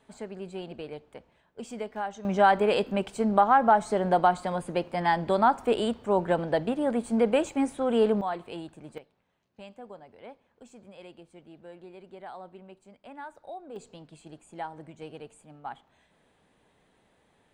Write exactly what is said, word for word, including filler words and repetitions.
ulaşabileceğini belirtti. IŞİD'e karşı mücadele etmek için bahar başlarında başlaması beklenen Donat ve Eğit programında bir yıl içinde beş bin Suriyeli muhalif eğitilecek. Pentagon'a göre IŞİD'in ele geçirdiği bölgeleri geri alabilmek için en az on beş bin kişilik silahlı güce gereksinim var.